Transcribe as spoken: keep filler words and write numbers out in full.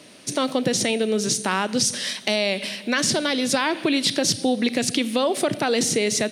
estão acontecendo nos estados, é, nacionalizar políticas públicas que vão fortalecer esse